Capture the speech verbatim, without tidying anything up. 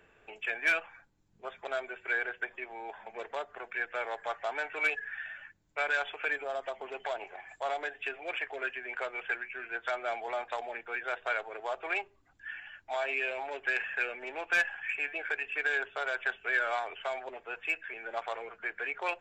incendiu. Vă spuneam despre respectivul bărbat, proprietarul apartamentului, care a suferit doar atacul de panică. Paramedicii Zmur și colegii din cadrul Serviciului Județean de Ambulanță au monitorizat starea bărbatului mai multe minute și, din fericire, starea acestuia s-a îmbunătățit, fiind în afara oricui pericol.